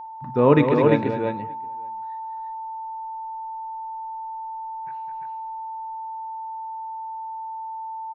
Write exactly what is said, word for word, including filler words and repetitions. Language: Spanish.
Dolor y que, Dolor se, y que se dañe.